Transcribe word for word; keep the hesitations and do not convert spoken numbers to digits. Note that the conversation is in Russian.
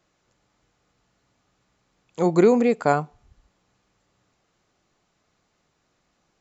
угрюм река